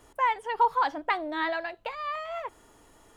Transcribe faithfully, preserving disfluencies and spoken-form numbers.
แฟนฉันเขาขอฉันแต่งงานแล้วนะแก